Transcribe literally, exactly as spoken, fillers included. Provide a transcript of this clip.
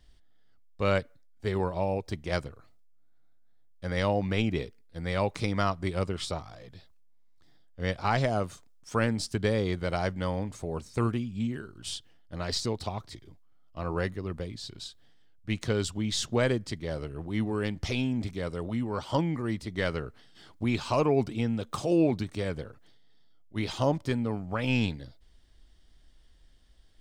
but they were all together, and they all made it, and they all came out the other side. I mean, I have friends today that I've known for thirty years, and I still talk to on a regular basis because we sweated together. We were in pain together. We were hungry together. We huddled in the cold together. We humped in the rain.